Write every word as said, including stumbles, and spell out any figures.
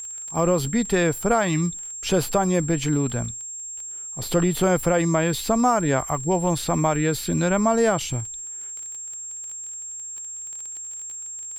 a rozbity Efraim przestanie być ludem. A stolicą Efraima jest Samaria, a głową Samarii jest syn Remaliasza.